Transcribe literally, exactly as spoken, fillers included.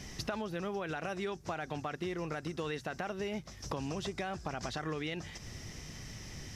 Estamos de nuevo en la radio para compartir un ratito de esta tarde con música, para pasarlo bien.